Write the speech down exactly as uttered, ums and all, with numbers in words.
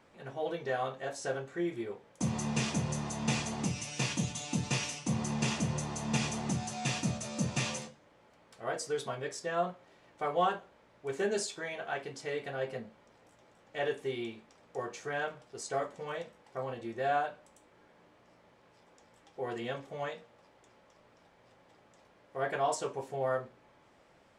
and holding down F seven preview. Alright, so there's my mix down. If I want, within the screen, I can take and I can edit the, or trim the start point, if I want to do that, or the end point. Or I can also perform